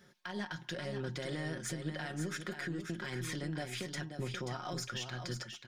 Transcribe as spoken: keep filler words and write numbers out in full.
Alle aktuellen Modelle sind mit einem luftgekühlten Einzylinder-Viertaktmotor ausgestattet.